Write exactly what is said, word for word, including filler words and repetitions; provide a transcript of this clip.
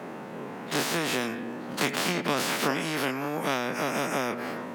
decision to keep us from even more uh, uh, uh,